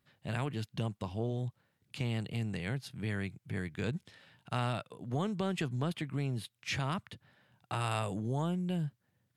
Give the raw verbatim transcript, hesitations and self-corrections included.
and I would just dump the whole can in there. It's very, very good. Uh, one bunch of mustard greens chopped, uh, one